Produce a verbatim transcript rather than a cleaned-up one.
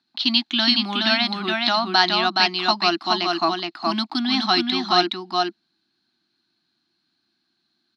খিনিক লৈ মোৰ দৰে ধূৰ্ত বা নিৰপেক্ষ গল্প লেখক কোনো কোনোৱে হয়তো গল্প